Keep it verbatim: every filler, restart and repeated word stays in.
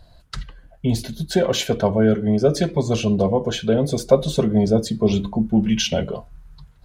Instytucja oświatowa i organizacja pozarządowa posiadająca status organizacji pożytku publicznego